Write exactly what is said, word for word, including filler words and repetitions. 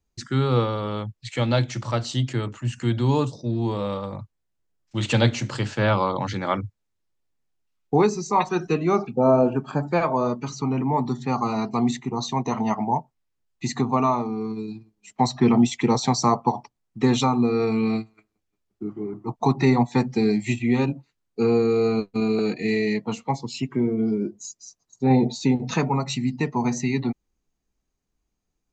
Est-ce que, euh, est-ce qu'il y en a que tu pratiques euh, plus que d'autres ou, euh, ou est-ce qu'il y en a que tu préfères euh, en général? Oui, c'est ça en fait, Elliot. Bah, je préfère euh, personnellement de faire euh, de la musculation dernièrement, puisque voilà, euh, je pense que la musculation, ça apporte déjà le, le, le côté en fait euh, visuel, euh, euh, et bah, je pense aussi que c'est c'est une très bonne activité pour essayer de